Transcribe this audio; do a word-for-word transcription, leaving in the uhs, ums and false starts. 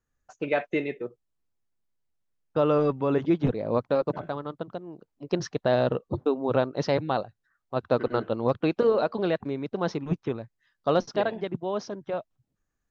Liatin itu. Kalau boleh jujur ya, waktu aku pertama nonton kan mungkin sekitar umuran S M A lah. Waktu aku nonton, waktu itu aku ngeliat meme itu masih lucu lah. Kalau sekarang yeah. jadi bosen, Cok.